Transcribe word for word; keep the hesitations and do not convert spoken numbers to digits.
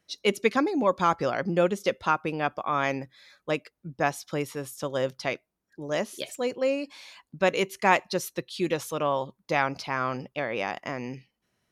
it's becoming more popular. I've noticed it popping up on like best places to live type lists yes. lately, but it's got just the cutest little downtown area, and